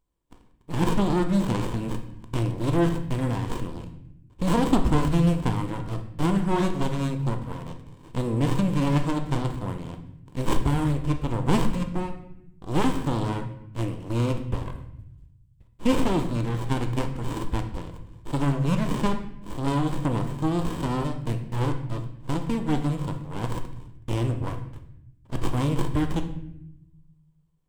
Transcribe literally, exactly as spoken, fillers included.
national organizations, and leaders internationally. He's also president and founder of Unhurried Living Incorporated in Mission Viejo, California, inspiring people to work deeper, live fuller, and lead better. He shows leaders how to get perspective so their leadership flows from a full soul and out of healthy rhythms of rest and work. A trained spiritual